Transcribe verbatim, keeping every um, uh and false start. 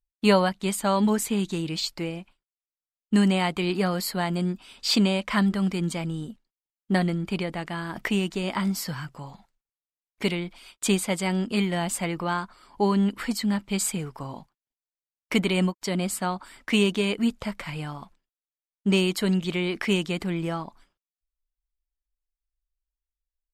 여호와께서 모세에게 이르시되 눈의 아들 여호수아는 신에 감동된 자니 너는 데려다가 그에게 안수하고 그를 제사장 엘르아살과 온 회중 앞에 세우고 그들의 목전에서 그에게 위탁하여 내 존귀를 그에게 돌려